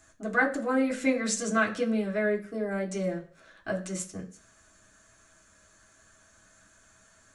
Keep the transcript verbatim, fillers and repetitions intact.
The breadth of one of your fingers does not give me a very clear idea of distance.